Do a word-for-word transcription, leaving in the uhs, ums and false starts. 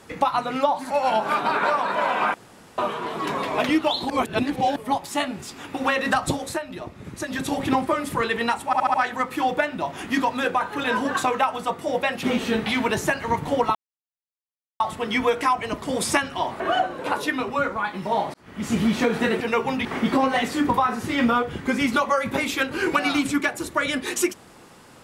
Battle of Lost. Oh. And you got caught and four flop sends. But where did that talk send you? Send you talking on phones for a living, that's why, why you're a pure bender. You got murdered by Quill and Hawk, so that was a poor venture. You were the centre of call-outs when you were counting a call centre. Catch him at work writing bars. You see, he shows diligence, no wonder he can't let his supervisor see him though, because he's not very patient. When he leaves, you get to spray him six